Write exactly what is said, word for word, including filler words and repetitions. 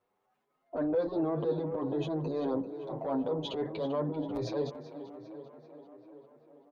Under the no-teleportation theorem, a quantum state cannot be precisely